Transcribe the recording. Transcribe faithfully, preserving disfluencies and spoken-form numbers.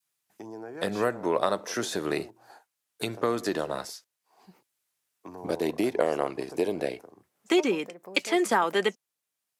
And Red Bull unobtrusively imposed it on us. But they did earn on this, didn't they? They did. It turns out that the